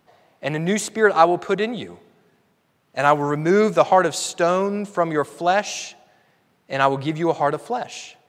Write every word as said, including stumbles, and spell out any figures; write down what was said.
and a new spirit I will put in you. And I will remove the heart of stone from your flesh, and I will give you a heart of flesh.